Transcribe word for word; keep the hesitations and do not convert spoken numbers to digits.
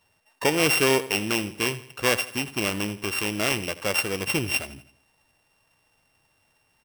Con eso en mente, Krusty finalmente cena en la casa de los Simpson.